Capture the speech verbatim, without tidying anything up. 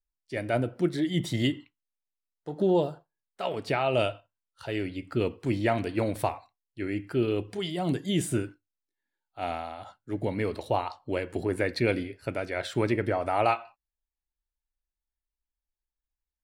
简单的不值一提。不过到家了还有一个不一样的用法，有一个不一样的意思啊、呃，如果没有的话，我也不会在这里和大家说这个表达了。